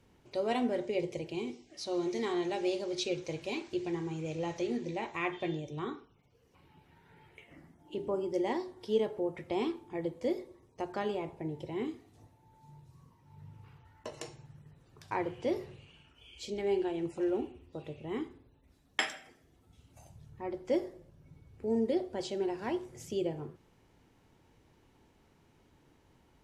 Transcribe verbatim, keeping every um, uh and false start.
துவரம் பருப்பு எடுத்திருக்கேன். ஸோ வந்து நான் நல்லா வேக வச்சு எடுத்திருக்கேன். இப்போ நம்ம இது எல்லாத்தையும் இதில் ஆட் பண்ணிடலாம். இப்போது இதில் கீரை போட்டுட்டேன். அடுத்து தக்காளி ஆட் பண்ணிக்கிறேன். அடுத்து சின்ன வெங்காயம் ஃபுல்லும் போட்டுக்கிறேன். அடுத்து பூண்டு, பச்சை மிளகாய், சீரகம்.